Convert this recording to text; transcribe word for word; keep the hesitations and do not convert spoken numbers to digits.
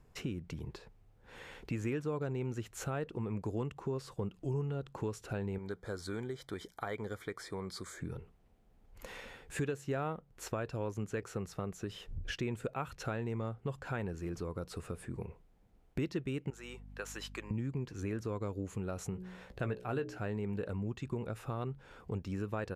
Tee dient. Die Seelsorger nehmen sich Zeit, um im Grundkurs rund hundert Kursteilnehmende persönlich durch Eigenreflexionen zu führen. Für das Jahr zweitausendsechsundzwanzig stehen für acht Teilnehmer noch keine Seelsorger zur Verfügung. Bitte beten Sie, dass sich genügend Seelsorger rufen lassen, damit alle Teilnehmende Ermutigung erfahren und diese weiter